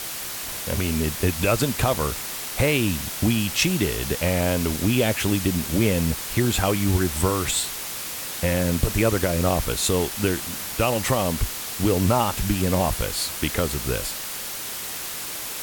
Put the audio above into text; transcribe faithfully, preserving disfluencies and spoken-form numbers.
I mean, it, it doesn't cover, hey, we cheated and we actually didn't win. Here's how you reverse and put the other guy in office. So there, Donald Trump will not be in office because of this.